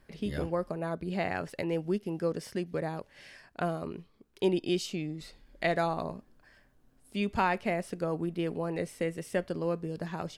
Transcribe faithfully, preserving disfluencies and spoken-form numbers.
He yeah. can work on our behalf, and then we can go to sleep without um, any issues at all. A few podcasts ago, we did one that says, except the Lord build the house,